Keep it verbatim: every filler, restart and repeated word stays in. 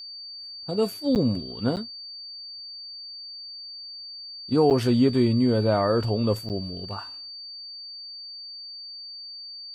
他的父母呢？又是一对虐待儿童的父母吧。